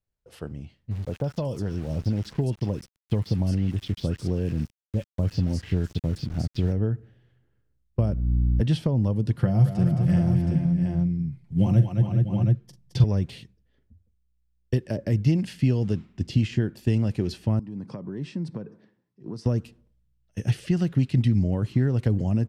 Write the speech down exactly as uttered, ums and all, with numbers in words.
for me. Mm-hmm. Like that's all it really was, and it was cool to like throw some money and just recycle it and yeah, buy some more shirts, buy some hats or whatever. But I just fell in love with the craft and, and, and, and wanted, wanted, wanted, wanted to like it. I, I didn't feel the the t-shirt thing like it was fun doing the collaborations, but it was like I feel like we can do more here. Like I wanted